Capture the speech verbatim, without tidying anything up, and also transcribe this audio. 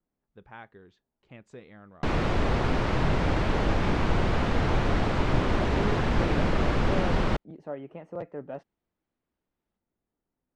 the Packers. Can't say Aaron Rodgers. Sorry, you can't say like their best.